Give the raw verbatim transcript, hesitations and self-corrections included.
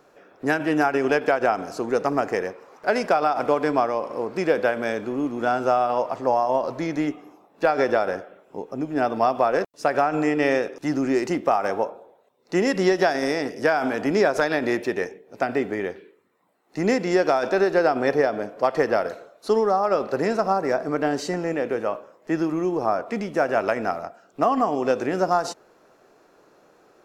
ဉာဏ်ပညာတွေကိုလည်းပြကြမယ်ဆိုပြီးတော့သတ်မှတ်ခဲ့တယ်အဲ့ဒီကာလအတော်တင်းမှာတော့ဟိုသိတဲ့အတိုင်းပဲလူလူလူဒန်းစားရောအလွှာရောအသီးသီးပြခဲ့ကြတယ်ဟိုအနုပညာသမားပါတယ်စိုက်ကားနင်းတဲ့ပြည်သူတွေအထိပါတယ်ပေါ့ဒီနေ့ဒီရက်ကျရင်ရရမယ်ဒီနေ့က silent day ဖြစ်တယ်အတန်တိတ်ပေးတယ်ဒီနေ့ဒီရက်ကတက်တက်ကြကြမဲထည့်ရမယ်သွားထည့်ကြတယ်ဆိုလိုတာကတော့သတင်းစကားတွေကအင်မတန်ရှင်းလင်းတဲ့အတွက်ကြောင့်ပြည်သူလူထုဟာတိတိကျကျလိုက်နာတာနောက်နောက်ကိုလည်းသတင်းစကား